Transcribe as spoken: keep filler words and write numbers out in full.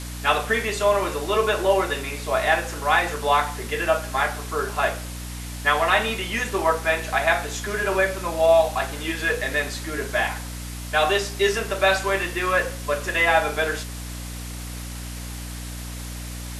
Now the previous owner was a little bit lower than me, so I added some riser block to get it up to my preferred height. Now when I need to use the workbench, I have to scoot it away from the wall, I can use it and then scoot it back. Now this isn't the best way to do it, but today I have a better